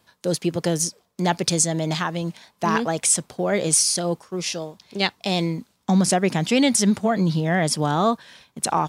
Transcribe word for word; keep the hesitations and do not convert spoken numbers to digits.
those people, because nepotism and having that mm-hmm. like support is so crucial yeah. in almost every country. And it's important here as well. It's